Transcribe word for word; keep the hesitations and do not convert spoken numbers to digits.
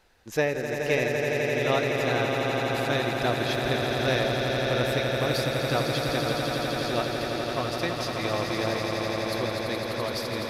Zed is again like um, a fairly dovish pivot there, but I think most of the dovish pivot is likely to be priced into the R V A as well as being priced in